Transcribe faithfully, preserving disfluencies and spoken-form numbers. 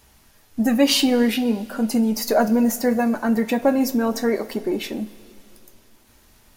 The Vichy regime continued to administer them under Japanese military occupation.